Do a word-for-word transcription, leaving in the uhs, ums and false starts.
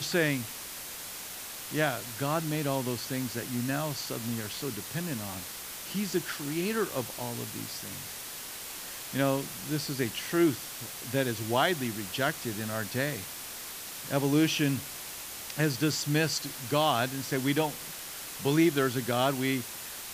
saying, yeah, God made all those things that you now suddenly are so dependent on. He's the creator of all of these things. You know, this is a truth that is widely rejected in our day. Evolution has dismissed God and said we don't believe there's a God. We